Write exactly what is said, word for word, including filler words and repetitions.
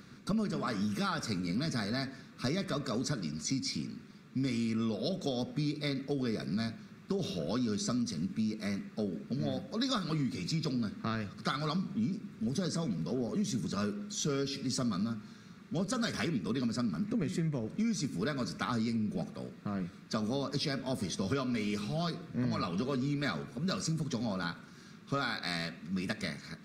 咁佢就話而家嘅情形咧就係咧喺一九九七年之前未攞過 B N O 嘅人咧都可以去申請 B N O。咁我我呢個係我預期之中嘅。係，但係我諗，咦，我真係收唔到喎。於是乎就去 search 啲新聞啦。我真係睇唔到啲咁嘅新聞，都未宣佈。於是乎咧，我就打去英國度，就嗰個 H M office 度，佢又未開，咁、嗯、我留咗個 email，咁就先覆咗我啦。佢話誒未得嘅。